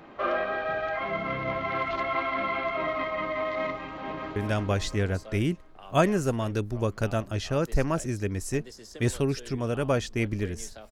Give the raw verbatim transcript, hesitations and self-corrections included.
başlayarak değil, aynı zamanda bu vakadan aşağı temas izlemesi ve soruşturmalara başlayabiliriz.